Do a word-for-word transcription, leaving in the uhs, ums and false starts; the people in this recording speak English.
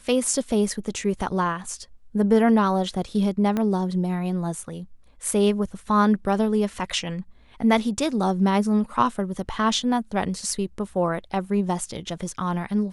Face to face with the truth at last, the bitter knowledge that he had never loved Marian Leslie, save with a fond brotherly affection, and that he did love Magdalen Crawford with a passion that threatened to sweep before it every vestige of his honor and